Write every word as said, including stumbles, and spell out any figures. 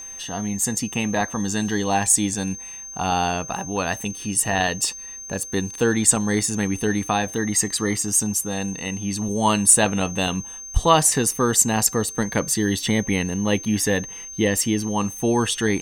I mean, since he came back from his injury last season, uh, what I think he's had, that's been thirty-some races, maybe thirty-five, thirty-six races since then, and he's won seven of them, plus his first NASCAR Sprint Cup Series champion. And like you said, yes, he has won four straight